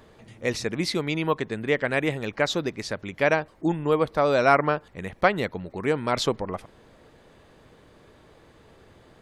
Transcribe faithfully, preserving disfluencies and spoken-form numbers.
el servicio mínimo que tendría Canarias en el caso de que se aplicara un nuevo estado de alarma en España, como ocurrió en marzo por la